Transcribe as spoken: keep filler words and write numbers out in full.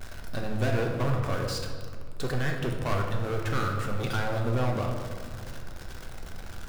An embedded Bonapartist took an active part in the return from the island of Elba.